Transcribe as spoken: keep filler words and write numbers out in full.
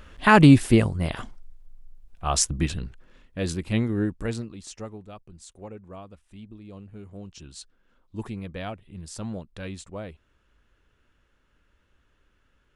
"How do you feel now?" asked the bittern, as the kangaroo presently struggled up and squatted rather feebly on her haunches, looking about in a somewhat dazed way.